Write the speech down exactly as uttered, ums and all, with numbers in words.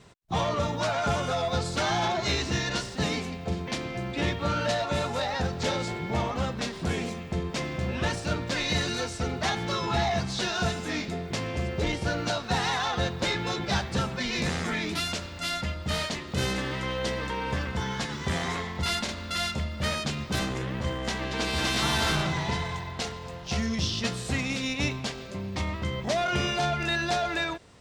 All the world over so easy to see. People everywhere just wanna be free. Listen, please, listen, that's the way it should be. Peace in the valley, people got to be free. You should see what a lovely, lovely